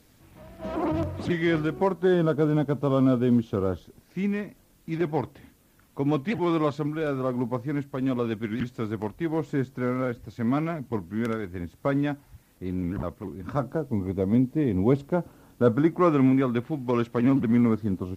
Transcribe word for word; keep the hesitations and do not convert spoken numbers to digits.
Sigue el deporte en la cadena catalana de emisoras. Cine y deporte. Con motivo de la Asamblea de la Agrupación Española de Periodistas Deportivos, se estrenará esta semana, por primera vez en España, en, la, en Jaca, concretamente, en Huesca, la película del Mundial de Fútbol Español de mil novecientos ochenta.